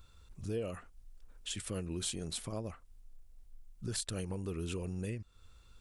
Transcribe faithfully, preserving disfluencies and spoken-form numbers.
There, she found Lucien's father, this time under his own name.